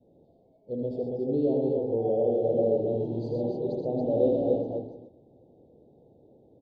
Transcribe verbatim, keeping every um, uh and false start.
hemezortzi mila metroko garaikara ireki zen estandarek